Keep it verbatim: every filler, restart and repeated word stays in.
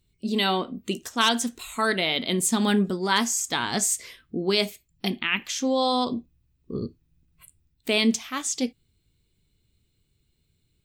you know, the clouds have parted and someone blessed us with an actual fantastic